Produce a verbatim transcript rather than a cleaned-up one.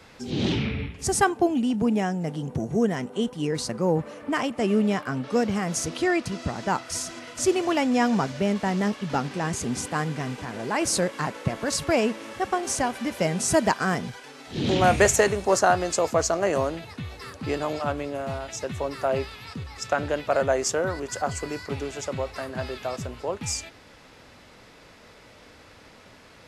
Sa sampung libo niyang naging puhunan eight years ago, naitayo niya ang Good Hands Security Products. Sinimulan niyang magbenta ng ibang klaseng stun gun paralyzer at pepper spray na pang self-defense sa daan. Yung uh, best-selling po sa amin so far sa ngayon, yun ang aming uh, cellphone type stun gun paralyzer, which actually produces about nine hundred thousand volts.